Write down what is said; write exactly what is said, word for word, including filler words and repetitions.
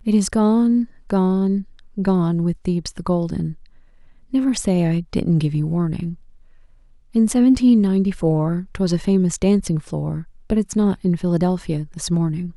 It is gone, gone, gone with Thebes the Golden. Never say I didn't give you warning. In seventeen ninety-four, 'twas a famous dancing floor, but it's not in Philadelphia this morning.